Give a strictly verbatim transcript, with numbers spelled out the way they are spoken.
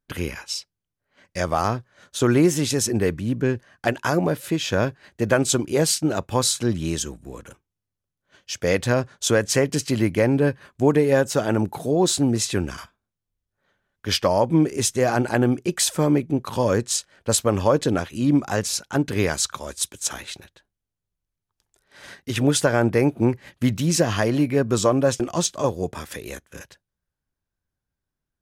Dreas. Er war, so lese ich es in der Bibel, ein armer Fischer, der dann zum ersten Apostel Jesu wurde. Später, so erzählt es die Legende, wurde er zu einem großen Missionar. Gestorben ist er an einem x-förmigen Kreuz, das man heute nach ihm als Andreaskreuz bezeichnet. Ich muss daran denken, wie dieser Heilige besonders in Osteuropa verehrt wird.